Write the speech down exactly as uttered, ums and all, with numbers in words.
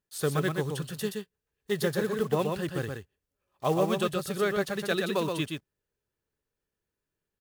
ସେମାନେ କହୁଛନ୍ତି ଯେ ଏ ଜାଗାରେ ଗୋଟେ ବମ୍ ଥାଇପାରେ, ଆଉ ଆମେ ଯଥାଶୀଘ୍ର ଏଠା ଛାଡ଼ି ଚାଲିଯିବା ଉଚିତ।